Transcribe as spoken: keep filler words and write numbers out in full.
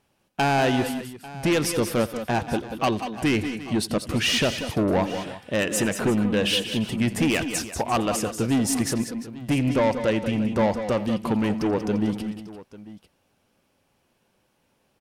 är ju dels då för att Apple alltid just har pushat på eh, sina kunders integritet på alla sätt och vis. Liksom, din data är din data, vi kommer inte åt den, vi